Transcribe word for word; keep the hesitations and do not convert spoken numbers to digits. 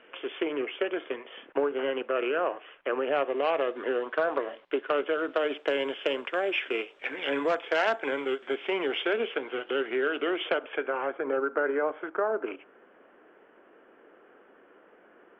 to senior citizens more than anybody else. And we have a lot of them here in Cumberland because everybody's paying the same trash fee. And, and what's happening, the, the senior citizens that live here, they're subsidizing everybody else's garbage.